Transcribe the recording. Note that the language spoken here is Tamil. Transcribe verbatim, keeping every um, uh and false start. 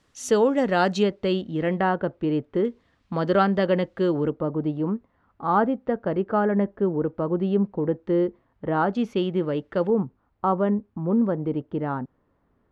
சோழ ராஜ்யத்தை இரண்டாகப் பிரித்து மதுராந்தகனுக்கு ஒரு பகுதியும் ஆதித்த கரிகாலனுக்கு ஒரு பகுதியும் கொடுத்து ராஜி செய்து வைக்கவும் அவன் முன் வந்திருக்கிறான்.